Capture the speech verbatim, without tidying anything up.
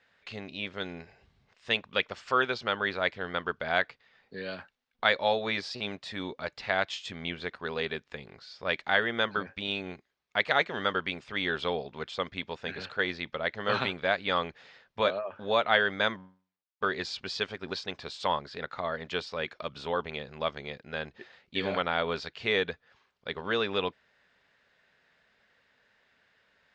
can even think, like the furthest memories I can remember back, yeah, I always seem to attach to music related things. Like I remember yeah. being, I can, I can remember being three years old, which some people think yeah. is crazy, but I can remember being that young. But wow. what I remember is specifically listening to songs in a car and just like absorbing it and loving it. And then even yeah. when I was a kid, like a really little